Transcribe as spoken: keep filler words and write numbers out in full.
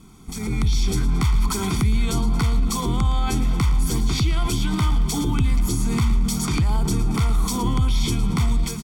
В крови алкоголь. Зачем же нам улицы, взгляды прохожих?